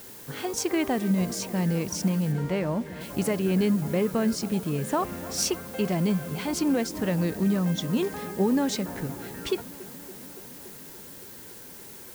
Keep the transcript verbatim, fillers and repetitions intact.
한식을 다루는 시간을 진행했는데요. 이 자리에는 멜번 씨비디에서 식이라는 한식 레스토랑을 운영 중인 오너 셰프 핏